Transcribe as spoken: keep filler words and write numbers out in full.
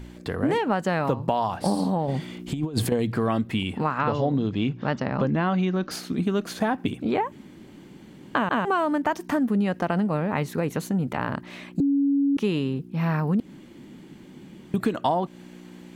Right? 네, 맞아요. The boss. Oh. He was very grumpy wow. the whole movie. 맞아요. But now he looks he looks happy. Yeah. 아, 마음은 따뜻한 분이었다라는 걸 알 수가 있었습니다. 야, You can all